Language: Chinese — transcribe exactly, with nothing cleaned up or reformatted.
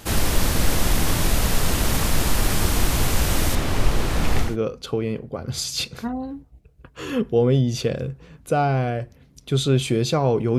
这个抽烟有关的事情。我们以前在就是学校有